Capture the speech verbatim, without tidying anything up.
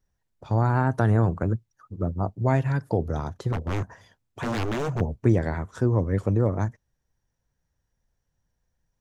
เพราะว่าตอนนี้ผมก็เริ่มแบบว่าว่ายท่ากบแล้วที่แบบว่าพยายามไม่ให้หัวเปียกอะครับคือผมเป็นคนที่แบบว่า